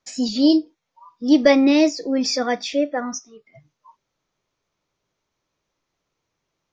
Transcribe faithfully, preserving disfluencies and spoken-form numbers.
civile libanaise où il sera tué par un sniper.